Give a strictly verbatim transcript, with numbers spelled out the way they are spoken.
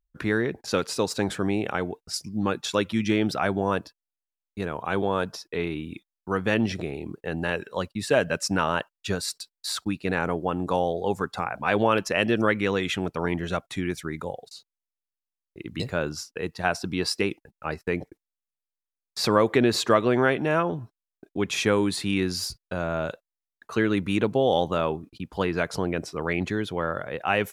period. So it still stings for me. I much like you, James. I want, you know, I want a revenge game, and that, like you said, that's not just squeaking out a one goal overtime. I want it to end in regulation with the Rangers up two to three goals, because yeah. it has to be a statement. I think Sorokin is struggling right now, which shows he is uh, clearly beatable, although he plays excellent against the Rangers, where I, I've